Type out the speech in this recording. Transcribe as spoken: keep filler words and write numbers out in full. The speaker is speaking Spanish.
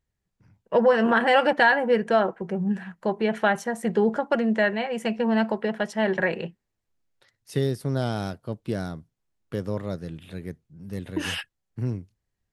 O bueno, más de lo que estaba desvirtuado, porque es una copia facha. Si tú buscas por internet, dicen que es una copia facha del reggae. Sí, es una copia pedorra del reggae, del reggae.